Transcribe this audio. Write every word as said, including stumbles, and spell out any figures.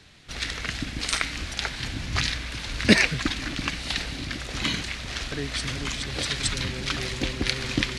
Hare Krishna, Hare Krishna, Krishna Krishna, Hare Hare, Hare Rama, Hare Rama, Rama Rama, Hare Hare.